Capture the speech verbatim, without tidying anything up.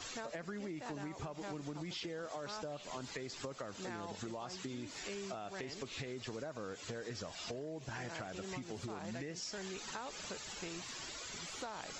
Now, every week when we public when, when we share our stuff on Facebook, our now, you know, the Brulosophy uh, Facebook page or whatever, there is a whole diatribe of people who are mis. Turn the output space to the side.